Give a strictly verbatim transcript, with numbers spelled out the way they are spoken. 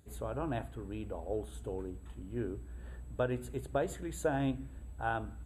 So I don't have to read the whole story to you, but it's it's basically saying um,